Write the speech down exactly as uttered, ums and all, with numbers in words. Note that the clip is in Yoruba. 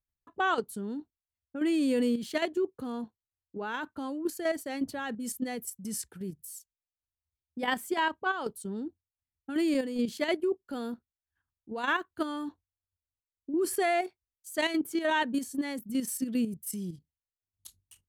Apá ọ̀tún, rin ìrìn ìṣẹ́jú kan, wàá kan Wuse Central Business District. Yà sí apá ọ̀tún, rin ìrìn ìṣẹ́jú kan, wàá kan Wuse Central Business District.